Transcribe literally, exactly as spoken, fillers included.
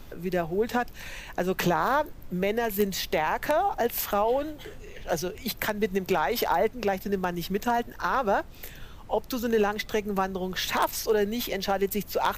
wiederholt hat. Also klar, Männer sind stärker als Frauen. Also ich kann mit einem gleich alten, gleich einem Mann nicht mithalten, aber ob du so eine Langstreckenwanderung schaffst oder nicht, entscheidet sich zu achtzig